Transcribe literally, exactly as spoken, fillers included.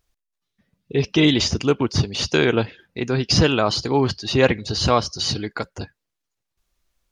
Ehk eelistad lõbutsemist tööle, ei tohiks selle aasta kohustusi järgmisesse aastasse lükata.